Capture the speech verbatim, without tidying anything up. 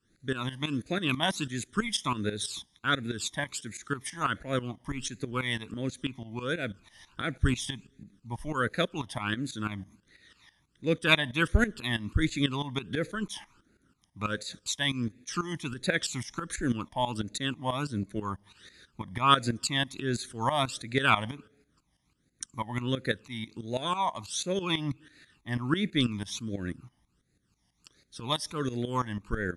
There's been plenty of messages preached on this out of this text of Scripture. I probably won't preach it the way that most people would. I've, I've preached it before a couple of times, and I've looked at it different and preaching it a little bit different, but staying true to the text of Scripture and what Paul's intent was and for what God's intent is for us to get out of it. But we're going to look at the law of sowing and reaping this morning. So let's go to the Lord in prayer.